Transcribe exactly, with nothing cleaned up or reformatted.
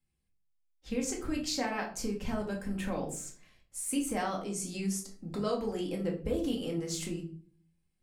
Here's a quick shout out to Caliber Controls. C-Cell is used globally in the baking industry